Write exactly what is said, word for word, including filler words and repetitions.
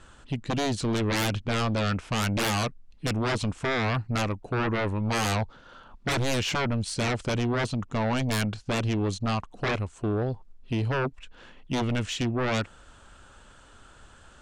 He could easily ride down there and find out. It wasn't far, not a quarter of a mile, but he assured himself that he wasn't going and that he was not quite a fool. He hoped, even if she were